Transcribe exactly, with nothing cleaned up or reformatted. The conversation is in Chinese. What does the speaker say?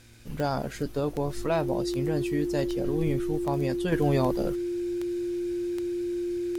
站是德国弗赖堡行政区在铁路运输方面最重要的。